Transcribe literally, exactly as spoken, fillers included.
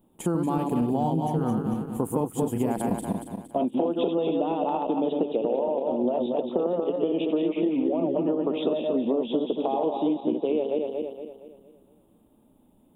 term, Mike, and long-term for folks at the gas pumps? Unfortunately, not optimistic at all unless the current administration one hundred percent reverses the policies that they have